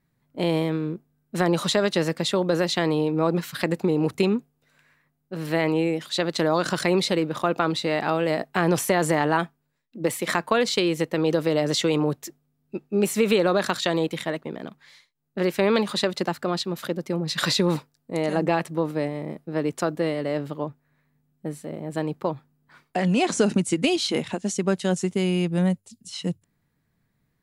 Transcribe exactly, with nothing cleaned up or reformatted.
ואני חושבת שזה קשור בזה שאני מאוד מפחדת מעימותים, ואני חושבת שלאורך החיים שלי, בכל פעם שהנושא הזה עלה, בשיחה כלשהי, זה תמיד הוביל לאיזשהו עימות מסביבי, לא בהכרח שאני הייתי חלק ממנו. ולפעמים אני חושבת שדווקא מה שמפחיד אותי הוא מה שחשוב, לגעת בו ולצעוד לעברו. אז, אז אני פה. אני אחשוף מצידי, שאחת הסיבות שרציתי באמת,